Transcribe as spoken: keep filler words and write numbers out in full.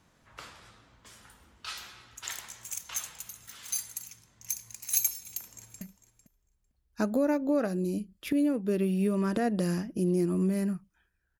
Aguragura ni cwinye obedo yom adada I neno meno.